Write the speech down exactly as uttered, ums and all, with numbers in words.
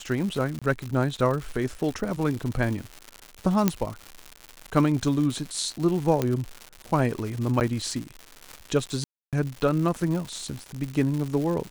streams, I recognized our faithful traveling companion, the Hansbach, coming to lose its little volume quietly in the mighty sea, just as it had done nothing else since the beginning of the world.